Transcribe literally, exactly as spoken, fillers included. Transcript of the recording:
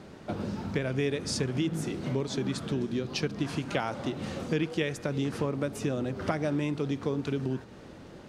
per avere servizi, borse di studio, certificati, richiesta di informazione, pagamento di contributi.